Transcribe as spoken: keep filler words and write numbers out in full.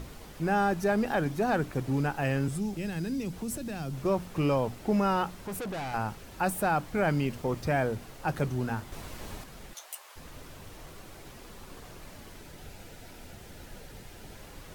na jami'ar jihar Kaduna a yanzu yana nan ne kusa da Golf Club kuma kusa da Asa Pyramid Hotel a Kaduna.